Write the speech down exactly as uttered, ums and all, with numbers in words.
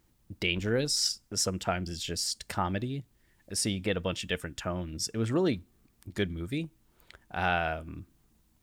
dangerous. Sometimes it's just comedy. So you get a bunch of different tones. It was really a good movie. Um,